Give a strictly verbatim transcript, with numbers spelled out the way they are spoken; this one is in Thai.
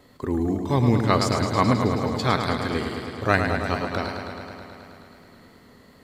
รู้ข้อมูลข่าวสารความมั่นคงของชาติทางทะเลรายงานข่าวอากาศ